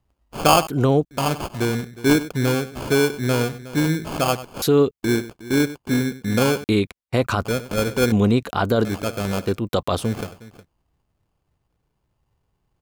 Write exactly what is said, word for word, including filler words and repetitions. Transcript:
Tat no tat dun ut no so no tun tat स ut ut no एक हें खातें मनीक आदार दिता तेन्ना तें तूं तपासूंक जाय.